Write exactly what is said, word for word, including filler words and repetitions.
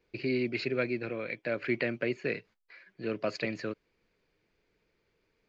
দেখি বেশিরভাগই ধরো একটা ফ্রি টাইম পাইছে যে ওর পাঁচ টাইম